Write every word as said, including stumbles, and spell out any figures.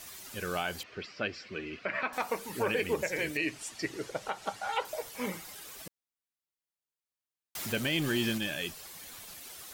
It arrives precisely when it needs when to. It needs to. The main reason I